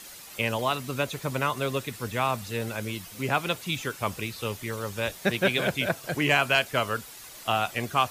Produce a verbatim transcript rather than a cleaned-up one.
And a lot of the vets are coming out and they're looking for jobs. And I mean, we have enough t-shirt companies. So if you're a vet thinking of a t-shirt, we have that covered. Uh, and cost